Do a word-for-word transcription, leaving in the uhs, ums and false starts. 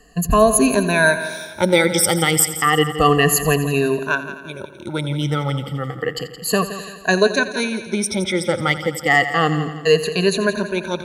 policy, and they're and they're just a nice added bonus when you um, you know when you need them, when you can remember to take them. So I looked up the, these tinctures that my kids get. Um, it's, it is from a company called